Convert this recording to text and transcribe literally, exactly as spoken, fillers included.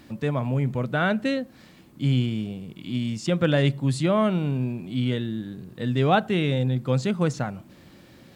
Son temas muy importantes y, y siempre la discusión y el, el debate en el Consejo es sano.